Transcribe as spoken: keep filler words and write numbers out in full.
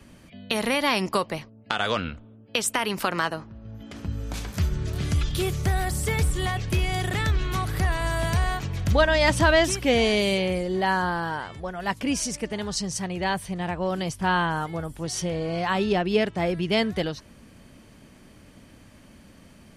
Herrera en COPE. Aragón. Estar informado. Quizás es la tierra mojada. Bueno, ya sabes que la bueno la crisis que tenemos en sanidad en Aragón está bueno pues eh, ahí abierta, evidente. Los